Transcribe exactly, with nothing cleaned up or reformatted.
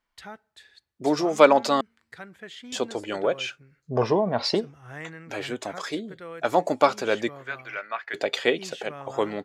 Bonjour Valentin, sur Tourbillon Watch. Bonjour, merci. Bah, je t'en prie. Avant qu'on parte à la découverte de la marque que tu as créée, qui s'appelle Remonte,